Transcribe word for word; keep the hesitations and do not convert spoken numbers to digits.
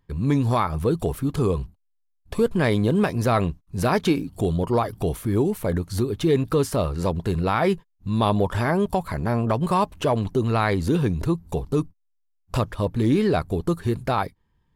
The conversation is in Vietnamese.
minh họa với cổ phiếu thường. Thuyết này nhấn mạnh rằng giá trị của một loại cổ phiếu phải được dựa trên cơ sở dòng tiền lãi mà một hãng có khả năng đóng góp trong tương lai dưới hình thức cổ tức. Thật hợp lý là cổ tức hiện tại,